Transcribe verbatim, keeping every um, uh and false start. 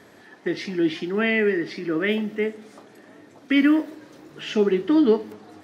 del siglo diecinueve, del siglo veinte, pero sobre todo